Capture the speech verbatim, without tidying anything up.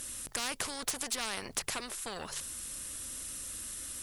Guy called to the giant to come forth.